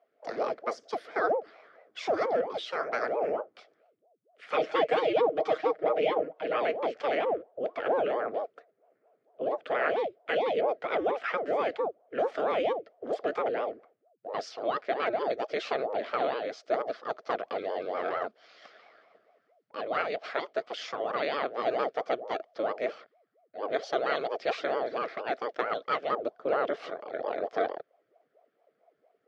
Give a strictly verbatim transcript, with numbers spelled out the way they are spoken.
طريقة وصفتها شو هذا الأشياء معلومات فالفائدة بتخلق مبين العمل بالكلام والتعامل العميق ويبطل عليه العلم والتأمل في حد ذاته له فوائد مثبتة بالعلم بس هو كمان المديتيشن بيحاول يستهدف أكتر الوعي بحالتك الشعورية بعدها تبدأ تواجه ويحصل علامات يشرع ذا حياتك على الأعلام بالكل عارف